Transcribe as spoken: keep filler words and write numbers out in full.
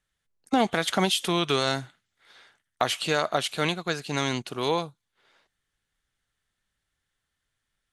Não, praticamente tudo, é. Acho que a, acho que a única coisa que não entrou.